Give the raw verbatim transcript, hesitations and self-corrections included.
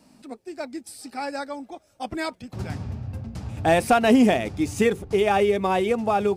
भक्ति का गीत सिखाया जाएगा उनको, अपने आप ठीक हो जाएंगे। ऐसा नहीं है कि सिर्फ ए आई एम आई एम वालों